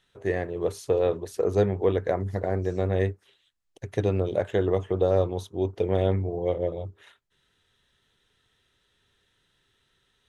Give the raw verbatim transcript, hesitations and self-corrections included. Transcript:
يعني بس بس زي ما بقول لك، اهم حاجه عندي ان انا ايه، اتاكد ان الاكل اللي باكله ده مظبوط تمام و...